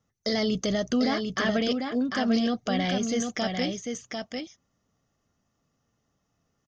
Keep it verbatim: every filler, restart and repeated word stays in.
La literatura, la literatura abre un camino, abre para, un ese camino escape, para ese escape